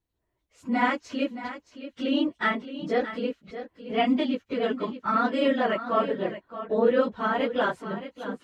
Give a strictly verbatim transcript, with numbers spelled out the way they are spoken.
snatch lift, clean and ജർക്ക് lift രണ്ട് ലിഫ്റ്റുകൾക്കും ആകെയുള്ള റെക്കോർഡുകൾ ഓരോ ഭാര ക്ലാസ്സിലും